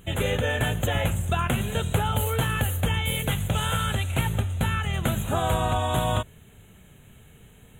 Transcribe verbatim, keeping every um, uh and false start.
Give it a taste, but in the cold light of day, next morning everybody was home.